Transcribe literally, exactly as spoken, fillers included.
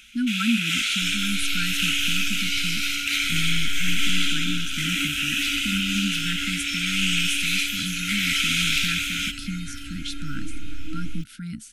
No wonder that Shinjiro's spies had failed to detect the man that Kaito's brain was benefactor, the man whose reckless daring and resourceful ingenuity had baffled the keenest French spies, both in France